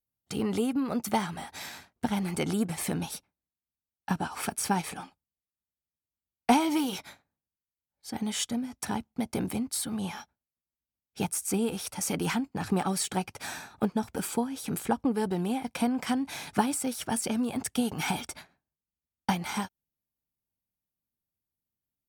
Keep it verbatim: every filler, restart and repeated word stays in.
stehen Leben und Wärme, brennende Liebe für mich, aber auch Verzweiflung. »Elvi!« Seine Stimme treibt mit dem Wind zu mir. Jetzt sehe ich, dass er die Hand nach mir ausstreckt, und noch bevor ich im Flockenwirbel mehr erkennen kann, weiß ich, was er mir entgegenhält. Ein Herz.